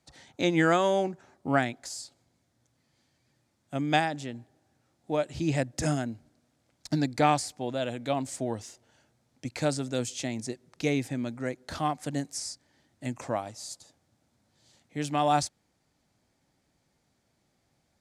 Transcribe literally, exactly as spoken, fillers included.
in your own ranks. Imagine what he had done in the gospel that had gone forth because of those chains. It gave him a great confidence in Christ. Here's my last